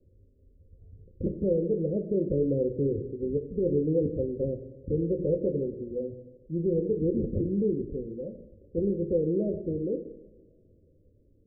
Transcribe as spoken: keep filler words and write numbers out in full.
இப்போ வந்து லாக்டவுன் டைமாக இருக்குது, இது எப்படி ரினிவல் பண்ணுறேன் ரொம்ப கேட்கப்படுவீங்க. இது வந்து வெறும் சில்லு விஷயம் இல்லை. உங்கள்கிட்ட எல்லாத்தையுமே